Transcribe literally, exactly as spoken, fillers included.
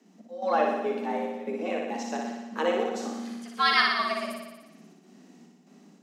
all over the U K, including here in Leicester, and in Walsall. To find out more, visit